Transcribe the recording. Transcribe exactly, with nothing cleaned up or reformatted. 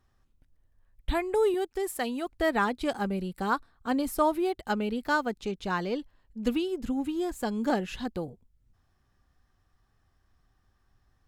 ઠંડુ યુદ્ધ સંયુક્ત રાજ્ય અમેરિકા અને સોવિયેટ અમેરિકા વચ્ચે ચાલેલ દ્વિધ્રુવીય સંઘર્ષ હતો.